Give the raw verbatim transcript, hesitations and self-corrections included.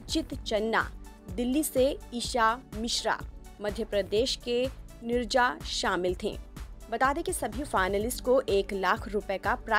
चित चन्ना, दिल्ली से ईशा मिश्रा, मध्य प्रदेश के निर्जा शामिल थे। बता दें कि सभी फाइनलिस्ट को एक लाख रुपए का